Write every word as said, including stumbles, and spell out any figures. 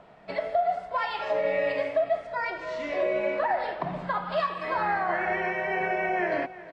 It is so disquieting. It is so discouraging. Carly, please stop. Answer.